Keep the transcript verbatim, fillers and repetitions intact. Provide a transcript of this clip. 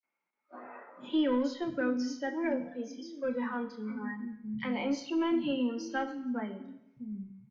He also wrote several pieces for the hunting horn, an instrument he himself played.